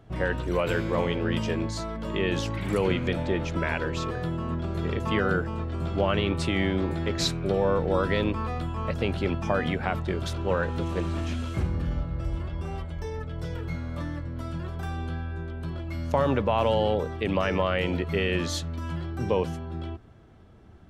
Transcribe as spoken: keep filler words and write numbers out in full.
compared to other growing regions is really vintage matters here. If you're wanting to explore Oregon, I think in part you have to explore it with vintage. Farm to bottle, in my mind, is both